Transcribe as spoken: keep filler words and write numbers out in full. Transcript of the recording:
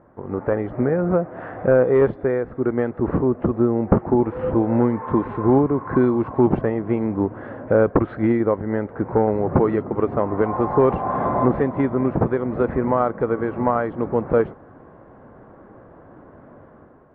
No ténis de mesa, este é seguramente o fruto de um percurso muito seguro que os clubes têm vindo a prosseguir, obviamente que com o apoio e a colaboração do Governo dos Açores, no sentido de nos podermos afirmar cada vez mais no contexto